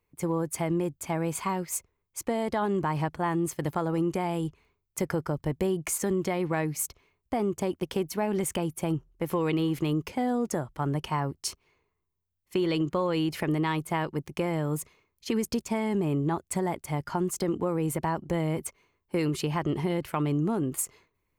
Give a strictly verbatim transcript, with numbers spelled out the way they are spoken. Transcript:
towards her mid-terrace house, spurred on by her plans for the following day, to cook up a big Sunday roast, then take the kids roller skating before an evening curled up on the couch. Feeling buoyed from the night out with the girls, she was determined not to let her constant worries about Bert, whom she hadn't heard from in months,